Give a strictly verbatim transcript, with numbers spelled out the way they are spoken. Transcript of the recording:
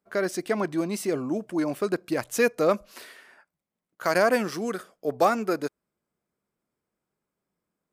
care se cheamă Dionisie Lupul, e un fel de piațetă care are în jur o bandă de